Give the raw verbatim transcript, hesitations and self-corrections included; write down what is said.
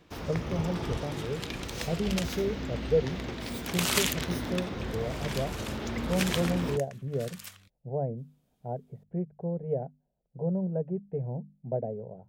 평평한 세상을 아디노시 Cadbury ᱥᱤᱞᱯᱚ ᱥᱟᱦᱤᱛᱛᱚ ᱨᱮᱭᱟᱜ ᱟᱡᱟᱜ ᱠᱚᱢ ᱜᱚᱱᱚᱝ ᱨᱮᱭᱟᱜ ᱵᱤᱭᱟᱨ, ᱳᱣᱟᱭᱤᱱ ᱟᱨ ᱥᱯᱤᱨᱤᱴ ᱠᱚ ᱨᱮᱭᱟᱜ ᱜᱚᱱᱚᱝ ᱞᱟᱹᱜᱤᱫ ᱛᱮᱦᱚᱸ ᱵᱟᱰᱟᱭᱚᱜᱼᱟ।